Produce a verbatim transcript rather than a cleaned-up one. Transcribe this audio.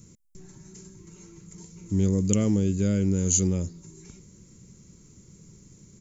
мелодрама идеальная жена